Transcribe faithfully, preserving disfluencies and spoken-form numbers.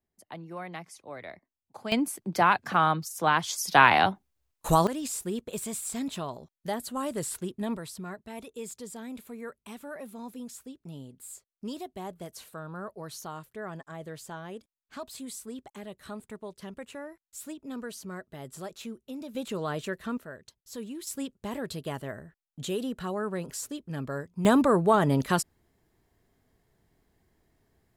on your next order. Quince.com slash style. Quality sleep is essential. That's why the Sleep Number Smart Bed is designed for your ever-evolving sleep needs. Need a bed that's firmer or softer on either side? Helps you sleep at a comfortable temperature? Sleep Number Smart Beds let you individualize your comfort, so you sleep better together. J D Power ranks Sleep Number number one in custom.